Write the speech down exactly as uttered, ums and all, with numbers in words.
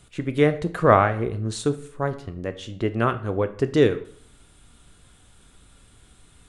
She began to cry and was so frightened that she did not know what to do.